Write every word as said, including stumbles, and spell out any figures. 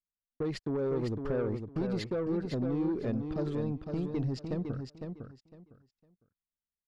raced away over the prairie, he discovered a new and puzzling kink in his temper.